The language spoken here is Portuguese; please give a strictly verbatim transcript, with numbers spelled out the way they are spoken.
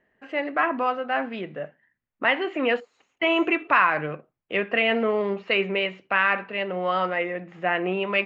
Graciane Barbosa da vida. Mas assim, eu sempre paro. Eu treino uns seis meses, paro, treino um ano, aí eu desanimo. Aí